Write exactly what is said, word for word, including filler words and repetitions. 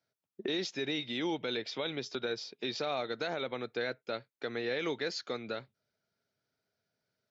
Eesti riigi juubeliks valmistudes ei saa aga tähelepanuta jätta ka meie elukeskkonda.